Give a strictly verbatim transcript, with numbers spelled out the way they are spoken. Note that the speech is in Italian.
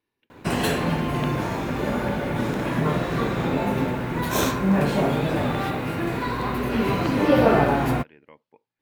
Troppo.